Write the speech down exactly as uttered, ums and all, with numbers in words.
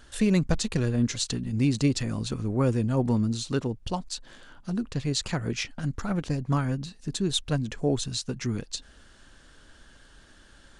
Feeling particularly interested in these details of the worthy nobleman's little plot, I looked at his carriage and privately admired the two splendid horses that drew it.